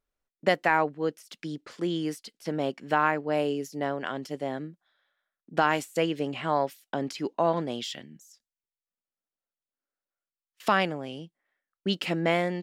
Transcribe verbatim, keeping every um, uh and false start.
that thou wouldst be pleased to make thy ways known unto them, thy saving health unto all nations. Finally, we commend